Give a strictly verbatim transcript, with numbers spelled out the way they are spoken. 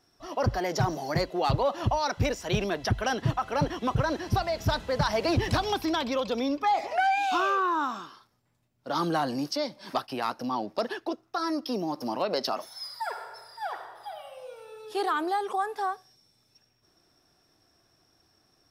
और कलेजा मोड़े को आगो और फिर शरीर में जकड़न अकड़न मकड़न सब एक साथ पैदा है गई। धम्म सीना गिरो जमीन पे। हाँ रामलाल नीचे बाकी आत्मा ऊपर, कुत्तान की मौत मरो बेचारो। ये रामलाल कौन था?